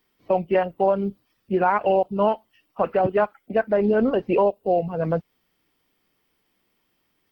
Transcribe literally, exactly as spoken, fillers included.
ต้องแจ้งก่อนสิลาออกเนาะเขาเจ้าอยากอยากได้เงินเลยสิออกโอมหั่นน่ะมัน